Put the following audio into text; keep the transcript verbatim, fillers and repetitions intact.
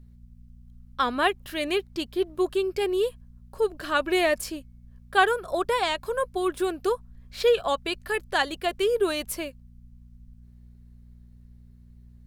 আমার ট্রেনের টিকিট বুকিংটা নিয়ে খুব ঘাবড়ে আছি কারণ ওটা এখনও পর্যন্ত সেই অপেক্ষার তালিকাতেই রয়েছে।